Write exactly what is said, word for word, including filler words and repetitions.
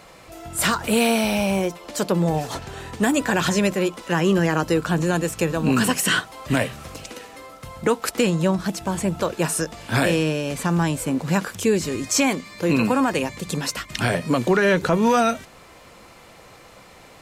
さあ、えー、ちょっともう何から始めたらいいのやらという感じなんですけれども、うん、笠木さん、はい、ろくてんよんはちパーセント 安、はい、えー、さんまんせんごひゃくきゅうじゅういちえんというところまでやってきました、うん、はい、まあ、これ株は